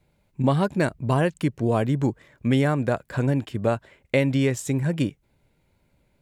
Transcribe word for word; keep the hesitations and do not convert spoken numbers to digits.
ꯃꯍꯥꯛꯅ ꯚꯥꯔꯠꯀꯤ ꯄꯨꯋꯥꯔꯤꯕꯨ ꯃꯤꯌꯥꯝꯗ ꯈꯪꯍꯟꯈꯤꯕ ꯑꯦꯟ ꯗꯤ ꯑꯦ ꯁꯤꯡꯍꯒꯤ